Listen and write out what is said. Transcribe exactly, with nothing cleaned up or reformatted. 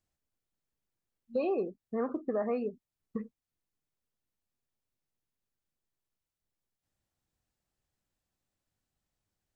ليه؟ هي ممكن تبقى هي.